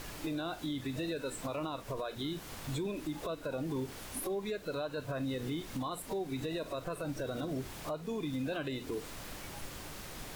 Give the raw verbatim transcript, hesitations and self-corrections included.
ಇನ್ನು ಈ ವಿಜಯದ ಸ್ಮರಣಾರ್ಥವಾಗಿ ಜೂನ್ ಇಪ್ಪತ್ತರಂದು ಸೋವಿಯತ್ ರಾಜಧಾನಿಯಲ್ಲಿ ಮಾಸ್ಕೋ ವಿಜಯ ಪಥ ಸಂಚಲನವು ಅದ್ದೂರಿಯಿಂದ ನಡೆಯಿತು.